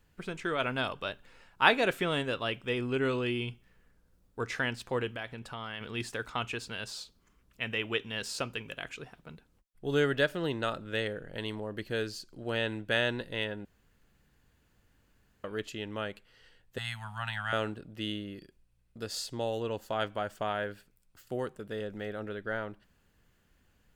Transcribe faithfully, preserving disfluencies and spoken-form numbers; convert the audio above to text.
percent true. I don't know, but I got a feeling that like they literally were transported back in time, at least their consciousness, and they witnessed something that actually happened. Well, they were definitely not there anymore, because when Ben and Richie and Mike, they were running around the the small little five by five fort that they had made under the ground.